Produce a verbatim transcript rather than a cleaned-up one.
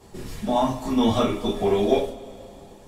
マークのあるところを